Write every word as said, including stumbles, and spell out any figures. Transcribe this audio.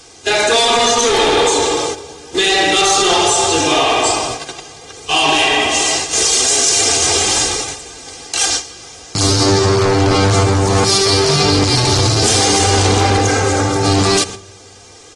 that God has taught, men must not depart. Amen.